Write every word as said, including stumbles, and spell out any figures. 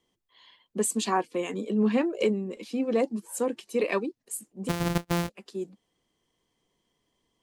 بس مش عارفة يعني، المهم إن في ولاد بتتصور كتير أوي، بس دي أكيد.